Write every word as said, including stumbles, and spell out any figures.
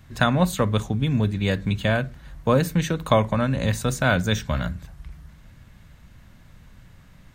تماس را به خوبی مدیریت می‌کرد، باعث می‌شد کارکنان احساس ارزش کنند.